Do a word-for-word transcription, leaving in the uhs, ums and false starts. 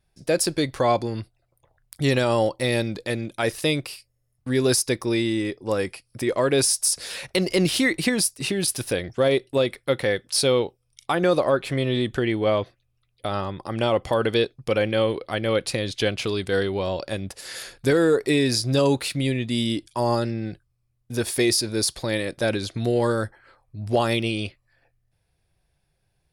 that's a big problem, you know, and and I think realistically, like the artists, and and here here's here's the thing, right? Like, okay, so I know the art community pretty well. Um, I'm not a part of it, but I know I know it tangentially very well, and there is no community on the face of this planet that is more whiny